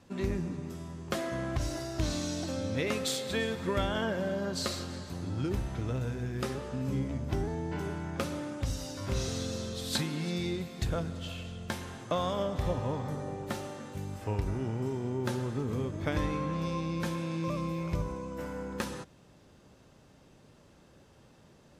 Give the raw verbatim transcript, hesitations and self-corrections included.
Do makes the grass look like new. See it touch a heart for the pain.